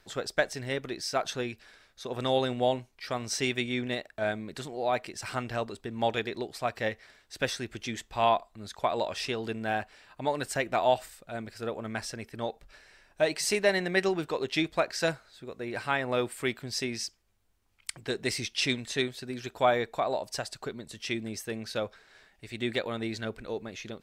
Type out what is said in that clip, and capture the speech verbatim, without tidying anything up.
to expect in here, but it's actually sort of an all-in-one transceiver unit. Um, it doesn't look like it's a handheld that's been modded. It looks like a specially produced part, and there's quite a lot of shield in there. I'm not going to take that off um, because I don't want to mess anything up. Uh, you can see then in the middle we've got the duplexer, so we've got the high and low frequencies that this is tuned to. So these require quite a lot of test equipment to tune these things. So if you do get one of these and open it up, make sure you don't